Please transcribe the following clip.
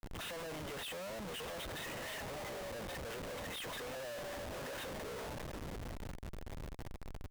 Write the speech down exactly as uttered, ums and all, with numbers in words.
sans validation, mais je pense que c'est bon, même c'est pas je pense, c'est sûr, c'est vraiment la personne que